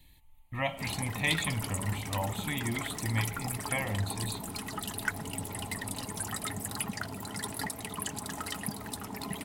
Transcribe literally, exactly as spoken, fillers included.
Representation terms are also used to make inferences.